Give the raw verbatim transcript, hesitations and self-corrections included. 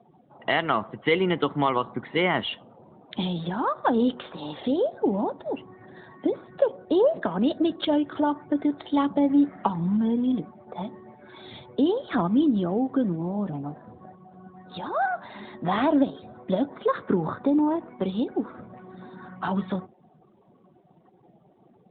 Erna, erzähl ihnen doch mal, was du gesehen hast. Ja, ich sehe viel, oder? Wisst ihr, ich gehe nicht mit Scheuklappen durchs Leben wie andere Leute. Ich habe meine Augen und Ohren noch. Ja, wer weiß, plötzlich braucht dann noch jemand Hilfe. Also,